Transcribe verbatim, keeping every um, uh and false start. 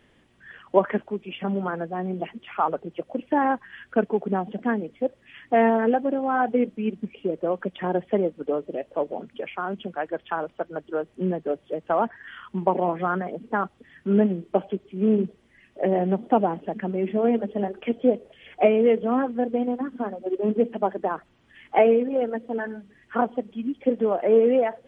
وەکەرکووکی هەمومان نەزانین لە هەنج حاڵەتێکی قورسە کەرکووک و ناوچەکانی تر لەبەرەوە بێ بیر بکرێتەوە کە چارەسەرێک بدۆزرێتەوە بۆم کێشان چونکە ئەگەر چارەسەر نەدۆزرێتەوە بە ڕۆژانە ئێستا من بەسووترین نقطە باسە کە مێژەوەی مەسەلەن کەسێک ئەوێ جواب وەردێنێ ناتوانێت بێنێتە بەغدا ئەوێ مەسەلەن هاوسەرگیری کردووە ئەوێ